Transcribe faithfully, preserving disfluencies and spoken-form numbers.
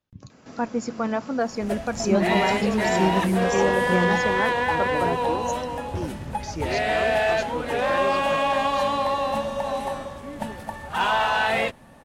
Participó en la fundación del Partido Joven Liberal de Ideología Nacional Corporativista. I, si escau, els propietaris